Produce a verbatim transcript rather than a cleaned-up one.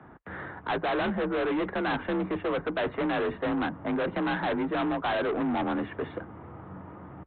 از الان هزار و یک تا نقشه میکشه واسه بچه نرشته من، انگار که من هویجم و قرار اون مامانش بشه.